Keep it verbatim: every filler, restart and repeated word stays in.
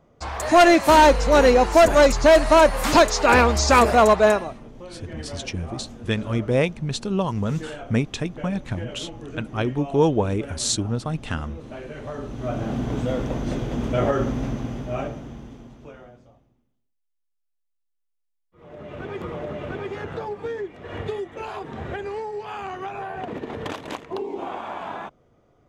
twenty-five twenty, a foot race, ten five, touchdown South Alabama, said Missus Jervis. Then I beg Mister Longman may take my accounts, and I will go away as soon as I can.